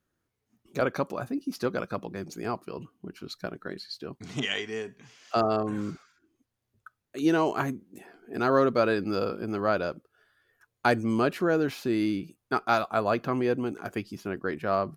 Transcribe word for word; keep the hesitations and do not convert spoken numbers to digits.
Got a couple. I think he still got a couple games in the outfield, which was kind of crazy still. Yeah, he did. Um, you know, I and I wrote about it in the in the write up. I'd much rather see. I, I like Tommy Edman. I think he's done a great job.